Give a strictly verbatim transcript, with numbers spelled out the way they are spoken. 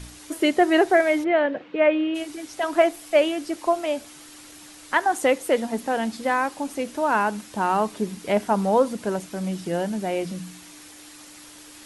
Cita vira parmegiana. E aí a gente tem um receio de comer. A não ser que seja um restaurante já conceituado, tal, que é famoso pelas parmegianas, aí a gente